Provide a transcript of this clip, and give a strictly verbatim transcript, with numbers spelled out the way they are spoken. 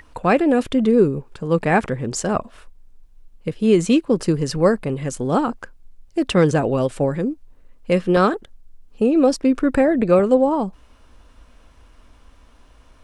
quite enough to do to look after himself. If he is equal to his work and has luck, it turns out well for him. If not, he must be prepared to go to the wall.